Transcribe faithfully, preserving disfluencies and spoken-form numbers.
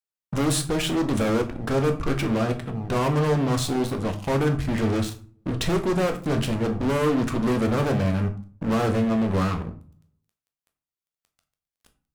Those specially developed, gutta-percha-like abdominal muscles of the hardened pugilist would take without flinching a blow which would leave another man writhing on the ground.